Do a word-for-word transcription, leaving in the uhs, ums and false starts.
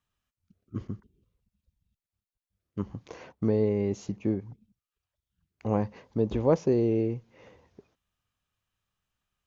Mhm, mhm. Mais si tu... Ouais, mais tu vois, c'est...